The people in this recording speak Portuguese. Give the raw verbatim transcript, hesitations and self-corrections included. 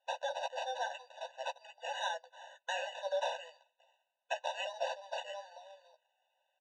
errado. Aí ele falou assim,